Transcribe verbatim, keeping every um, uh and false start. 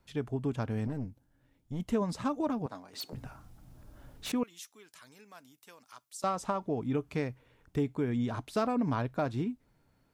실의 보도 자료에는 이태원 사고라고 나와 있습니다. 시월 이십구일 당일만 이태원 압사 사고 이렇게 돼 있고요. 이 압사라는 말까지